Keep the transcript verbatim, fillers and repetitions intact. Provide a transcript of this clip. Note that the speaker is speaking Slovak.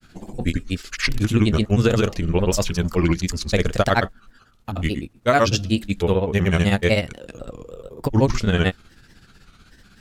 konzervatívnym vlastne politickom spektre tak, aby každý, kto nemá nejaké korupčné